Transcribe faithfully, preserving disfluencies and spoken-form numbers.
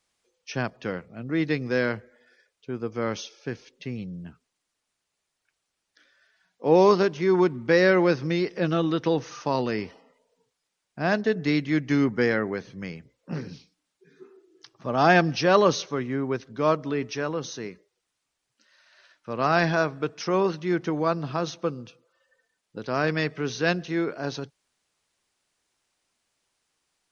chapter, and reading there to the verse fifteen. Oh, that you would bear with me in a little folly. And indeed you do bear with me. For I am jealous for you with godly jealousy. For I have betrothed you to one husband, that I may present you as a